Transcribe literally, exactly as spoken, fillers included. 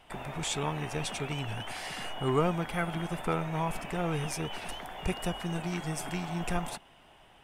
Could be pushed along is Estrellina. Roma Cavalry with a furlong and a half to go. Has uh, picked up in the lead. His leading comes